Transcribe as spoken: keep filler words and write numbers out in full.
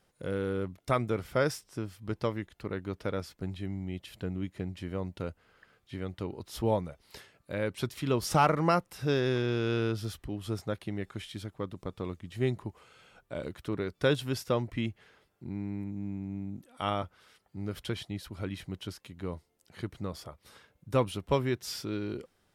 Thunderfest w Bytowi, którego teraz będziemy mieć w ten weekend dziewiąte, dziewiątą odsłonę. Przed chwilą Sarmat, zespół ze znakiem jakości Zakładu Patologii Dźwięku, który też wystąpi, a wcześniej słuchaliśmy czeskiego Hypnosa. Dobrze, powiedz